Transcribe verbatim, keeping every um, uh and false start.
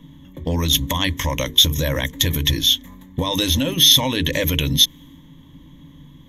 or as byproducts of their activities. While there's no solid evidence